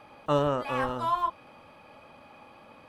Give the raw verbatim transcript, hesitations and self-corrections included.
เออแล้วก็